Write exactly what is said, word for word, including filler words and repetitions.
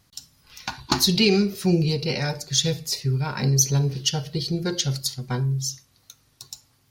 Zudem fungierte er als Geschäftsführer eines landwirtschaftlichen Wirtschaftsverbandes.